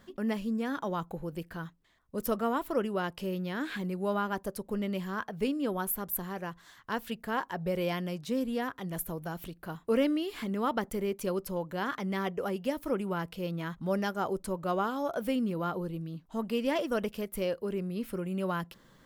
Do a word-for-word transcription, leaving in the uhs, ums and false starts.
na hinya wa kũhũthĩka. Ũtonga wa bũrũri wa Kenya nĩguo wa gatatũ kũneneha thĩinĩ wa Sub-Sahara Africa mbere ya Nigeria na South Africa. Ũrĩmi nĩ wambatĩrĩtie ũtonga na andũ aingĩ a bũrũri wa Kenya monaga ũtonga wao thĩinĩ wa ũrĩmi. Honge iria ithondekete ũrĩmi bũrũri-inĩ wa